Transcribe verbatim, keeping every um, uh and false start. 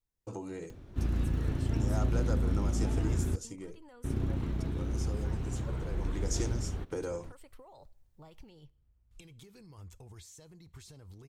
porque me daba plata pero no me hacía feliz, así que bueno, eso obviamente siempre trae complicaciones, pero